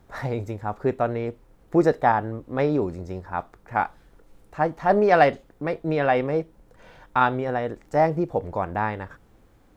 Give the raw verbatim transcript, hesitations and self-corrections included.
ไปจริงๆครับคือตอนนี้ผู้จัดการไม่อยู่จริงๆครับค่ะถ้าถ้ามีอะไรไม่มีอะไรไม่อ่ามีอะไรแจ้งที่ผมก่อนได้นะ